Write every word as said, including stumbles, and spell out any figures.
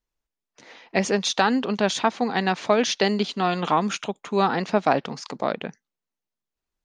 Es entstand unter Schaffung einer vollständig neuen Raumstruktur ein Verwaltungsgebäude.